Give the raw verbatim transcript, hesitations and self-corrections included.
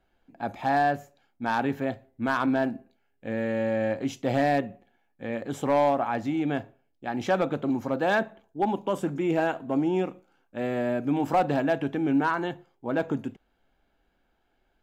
أبحاث، معرفة، معمل، اه اجتهاد، اه إصرار، عزيمة، يعني شبكة المفردات ومتصل بها ضمير اه بمفردها لا تتم المعنى ولكن تتم